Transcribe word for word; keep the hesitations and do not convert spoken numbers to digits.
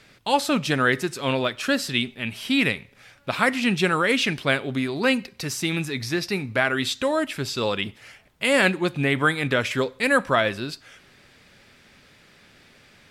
also generates its own electricity and heating. The hydrogen generation plant will be linked to Siemens' existing battery storage facility and with neighboring industrial enterprises,